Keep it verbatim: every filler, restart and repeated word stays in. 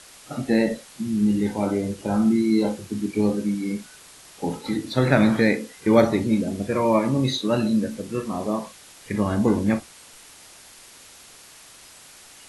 partite nelle quali entrambi appunto due giocatori forti, solitamente riguardo il Milan, però abbiamo visto dall'Inter questa giornata che non è Bologna